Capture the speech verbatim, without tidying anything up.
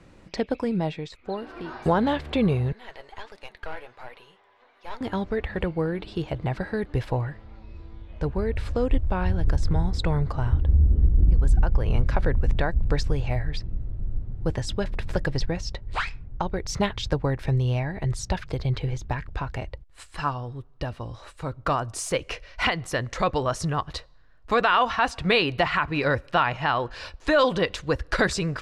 typically measures four feet. One afternoon at an elegant garden party, young Albert heard a word he had never heard before. The word floated by like a small storm cloud. It was ugly and covered with dark, bristly hairs. With a swift flick of his wrist, Albert snatched the word from the air and stuffed it into his back pocket. "Foul devil, for God's sake, hence and trouble us not. For thou hast made the happy earth thy hell, filled it with cursing